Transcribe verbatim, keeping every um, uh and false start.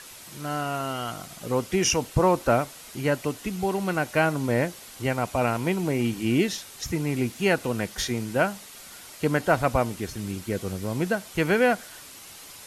να ρωτήσω πρώτα για το τι μπορούμε να κάνουμε για να παραμείνουμε υγιείς στην ηλικία των εξήντα και μετά θα πάμε και στην ηλικία των εβδομήντα και βέβαια